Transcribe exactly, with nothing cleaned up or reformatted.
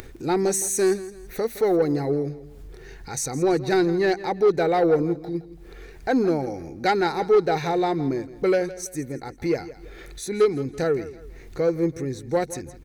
Lãmesẽ fefewɔnyawo. Asamoah Gyan nye abodala wɔnuku. Enɔ Ghana abodaha la me kple Stephen Appiah, Sule Muntari, Kelvin Prince Boateng